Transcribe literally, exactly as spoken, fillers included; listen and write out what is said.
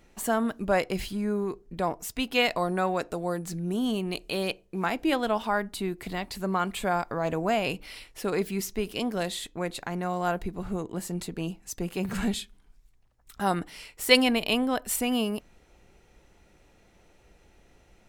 Some, but if you don't speak it or know what the words mean, it might be a little hard to connect to the mantra right away. So if you speak English, which I know a lot of people who listen to me speak English, um, singing in English, singing